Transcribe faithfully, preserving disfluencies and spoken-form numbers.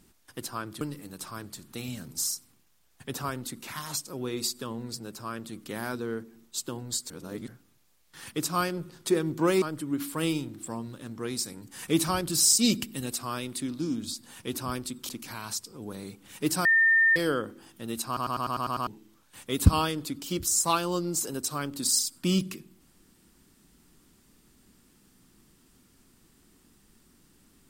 a time to and a time to dance, a time to cast away stones and a time to gather stones together, a time to embrace, a time to refrain from embracing, a time to seek and a time to lose, a time to, to cast away, a time to share and a time, a time to keep silence and a time to speak.